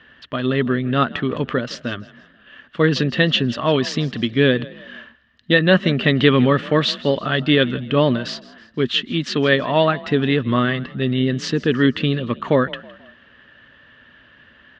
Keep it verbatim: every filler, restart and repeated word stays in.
by laboring not to oppress them, for his intentions always seem to be good. Yet nothing can give a more forceful idea of the dullness which eats away all activity of mind than the insipid routine of a court.